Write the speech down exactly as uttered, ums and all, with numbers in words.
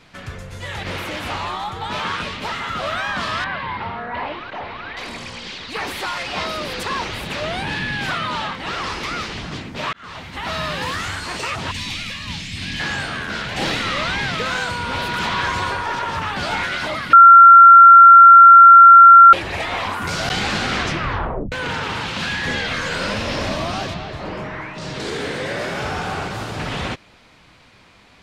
This is all my power! All right. You're sorry as toast!